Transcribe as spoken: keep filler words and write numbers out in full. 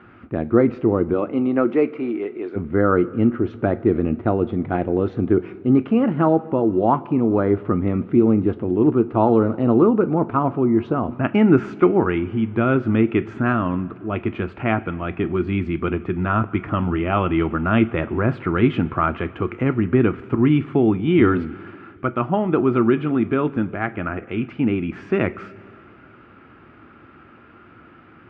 Yeah, great story, Bill. And you know, J T is a very introspective and intelligent guy to listen to. And you can't help uh, walking away from him feeling just a little bit taller and, and a little bit more powerful yourself. Now, in the story, he does make it sound like it just happened, like it was easy, but it did not become reality overnight. That restoration project took every bit of three full years. But the home that was originally built in back in eighteen eighty-six